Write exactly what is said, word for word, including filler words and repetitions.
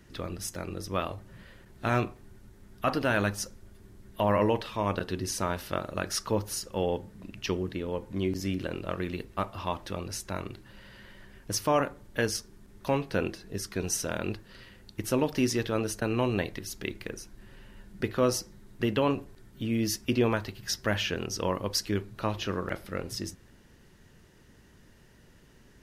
to understand as well. Um, other dialects are a lot harder to decipher, like Scots or Geordie or New Zealand are really hard to understand. As far as content is concerned, it's a lot easier to understand non-native speakers because they don't use idiomatic expressions or obscure cultural references.